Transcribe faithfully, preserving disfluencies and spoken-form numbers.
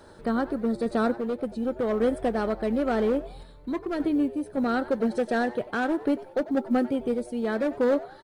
कहा कि भ्रष्टाचार को लेकर जीरो टॉलरेंस का दावा करने वाले मुख्यमंत्री नीतीश कुमार को भ्रष्टाचार के आरोपित उप मुख्यमंत्री तेजस्वी यादव को